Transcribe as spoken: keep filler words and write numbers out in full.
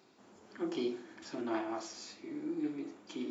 Okay, so now I ask you, okay,